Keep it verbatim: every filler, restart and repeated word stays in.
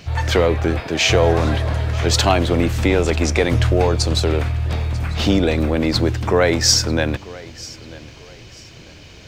throughout the, the show, and there's times when he feels like he's getting towards some sort of healing when he's with Grace, and then